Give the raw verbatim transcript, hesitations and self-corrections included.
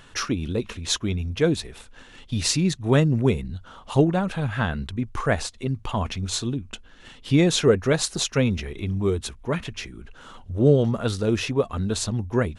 Tree lately screening Joseph, he sees Gwen Wynne hold out her hand to be pressed in parting salute, hears her address the stranger in words of gratitude, warm as though she were under some great